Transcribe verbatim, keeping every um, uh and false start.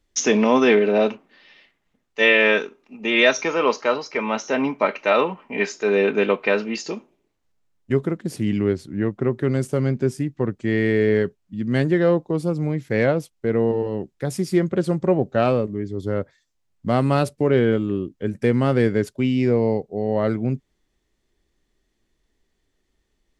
Este, no, de verdad. ¿Te dirías que es de los casos que más te han impactado, este, de, de lo que has visto? Yo creo que sí, Luis. Yo creo que honestamente sí, porque y me han llegado cosas muy feas, pero casi siempre son provocadas, Luis. O sea, va más por el, el tema de descuido o algún